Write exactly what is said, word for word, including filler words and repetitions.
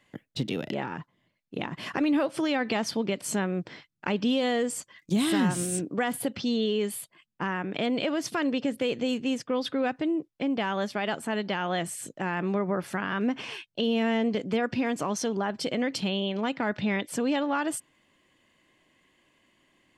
to do it. Yeah. Yeah. I mean, hopefully our guests will get some ideas, yes. some recipes. Um, and it was fun because they, they, these girls grew up in, in Dallas, right outside of Dallas, um, where we're from. And their parents also loved to entertain like our parents. So we had a lot of